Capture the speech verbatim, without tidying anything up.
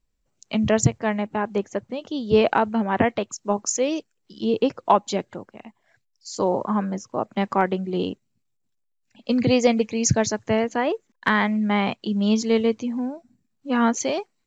Intersect करने पे आप देख सकते हैं कि ये अब हमारा टेक्स्ट बॉक्स से ये एक ऑब्जेक्ट हो गया है। सो so, हम इसको अपने अकॉर्डिंगली इंक्रीज एंड डिक्रीज कर सकते हैं साइज। एंड मैं इमेज ले लेती हूँ यहाँ से